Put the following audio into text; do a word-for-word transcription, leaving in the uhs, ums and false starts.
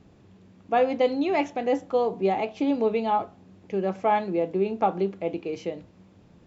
but with the new expanded scope we are actually moving out to the front we are doing public education